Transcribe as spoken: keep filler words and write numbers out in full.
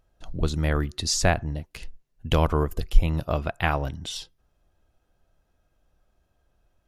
was married to Satanik, daughter of the king of Alans.